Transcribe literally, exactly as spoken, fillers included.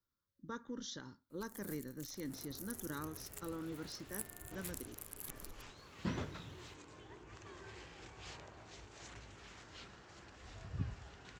Va cursar la carrera de Ciències Naturals a la Universitat de Madrid.